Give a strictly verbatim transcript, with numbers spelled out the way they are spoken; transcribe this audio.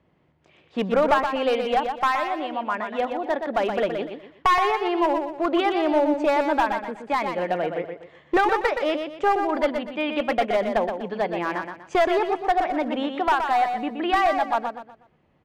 Hebrew ഭാഷയിൽ എഴുതിയ പഴയ നിയമമാണ് യഹൂദർക്ക് ബൈബിളെങ്കിൽ പഴയ നിയമവും പുതിയ നിയമവും ചേർന്നതാണ് ക്രിസ്ത്യാനികളുടെ ബൈബിൾ. ലോകത്ത് ഏറ്റവും കൂടുതൽ വിറ്റഴിക്കപ്പെട്ട ഗ്രന്ഥവും ഇതുതന്നെയാണ്. ചെറിയ പുസ്തകം എന്ന ഗ്രീക്ക് വാക്കായ ബിബ്ലിയ എന്ന പദം